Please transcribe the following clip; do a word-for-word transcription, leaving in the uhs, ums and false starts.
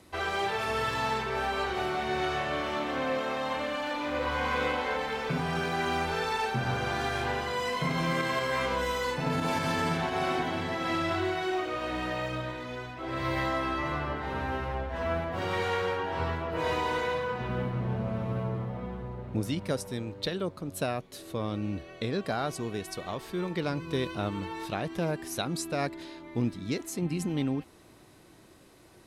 Musik aus dem Cellokonzert von Elgar, so wie es zur Aufführung gelangte, am Freitag, Samstag und jetzt in diesen Minuten